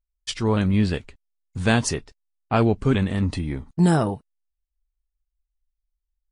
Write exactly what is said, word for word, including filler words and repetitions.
Destroy music. That's it. I will put an end to you. No.